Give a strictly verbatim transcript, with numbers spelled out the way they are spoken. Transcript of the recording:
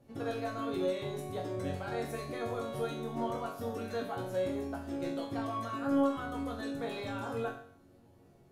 Entre el ganado y bestia, me parece que fue un sueño, humor basura y de falseta, que tocaba mano a mano con el pelearla.